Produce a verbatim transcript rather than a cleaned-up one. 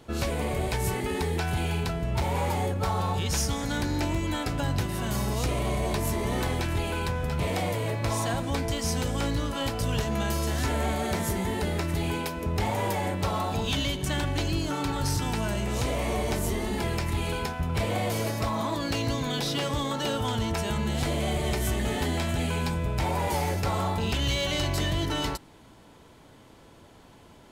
Jésus-Christ est bon. Et son amour n'a pas de fin. Oh. Jésus-Christ est bon. Sa bonté se renouvelle tous les matins. Jésus-Christ est bon. Il établit en moi son royaume. Jésus-Christ est bon. En lui nous marcherons devant l'Éternel. Jésus-Christ est bon. Il est le Dieu de